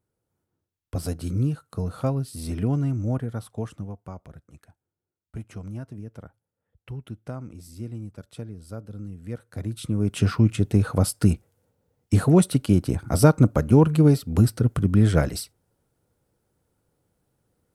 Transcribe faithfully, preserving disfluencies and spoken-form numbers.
Позади них колыхалось зеленое море роскошного папоротника. Причем не от ветра. Тут и там из зелени торчали задранные вверх коричневые чешуйчатые хвосты. И хвостики эти, азартно подергиваясь, быстро приближались.